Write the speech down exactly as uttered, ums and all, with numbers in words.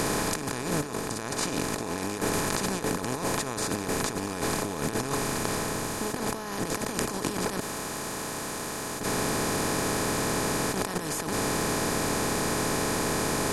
Thấy được giá trị của nghề nghiệp, trách nhiệm đóng góp cho sự nghiệp chồng người của đất nước. Những năm qua, để các thầy cô yên tâm nâng cao đời sống